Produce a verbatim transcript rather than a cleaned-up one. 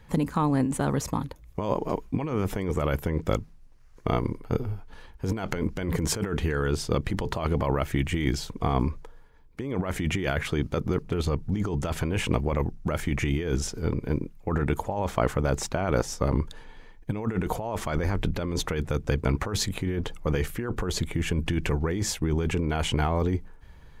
Anthony Collins uh, respond? Well, one of the things that I think that um, uh, has not been, been considered here is uh, people talk about refugees. Um, being a refugee, actually, that there, there's a legal definition of what a refugee is in, in order to qualify for that status. Um, in order to qualify, they have to demonstrate that they've been persecuted or they fear persecution due to race, religion, nationality,